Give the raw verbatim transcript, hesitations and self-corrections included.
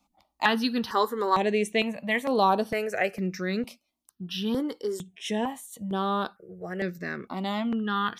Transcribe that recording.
As you can tell from a lot of these things, there's a lot of things I can drink. Gin is just not one of them. And I'm not